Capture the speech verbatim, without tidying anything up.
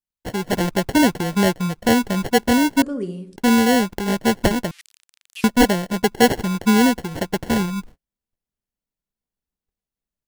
Please have the opportunity of noting the content that many who believe can live the letter further. Consider as the Christian community have determined.